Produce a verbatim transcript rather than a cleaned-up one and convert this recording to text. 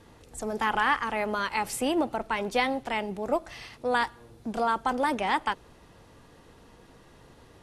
Sementara Arema F C memperpanjang tren buruk la, delapan laga tak